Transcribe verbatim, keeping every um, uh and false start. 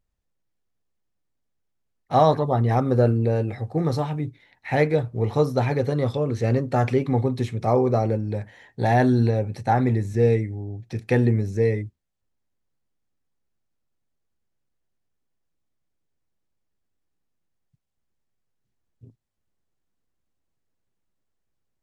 اه طبعا يا عم، ده ال- الحكومة صاحبي حاجة والخاص ده حاجة تانية خالص. يعني انت هتلاقيك ما كنتش متعود على ال- العيال بتتعامل ازاي وبتتكلم ازاي.